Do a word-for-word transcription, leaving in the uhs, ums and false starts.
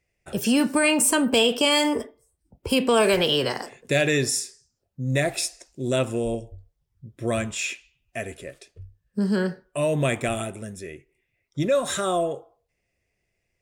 If you bring some bacon, people are going to eat it. That is next level brunch etiquette. Mm-hmm. Oh my God, Lindsay. You know how